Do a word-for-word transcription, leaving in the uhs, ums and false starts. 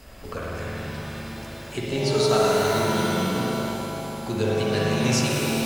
करते हैं। इतनी सौ साल कुदरती नदी सी